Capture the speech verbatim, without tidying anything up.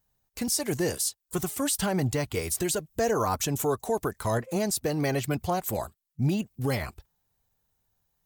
Consider this. For the first time in decades, there's a better option for a corporate card and spend management platform. Meet Ramp.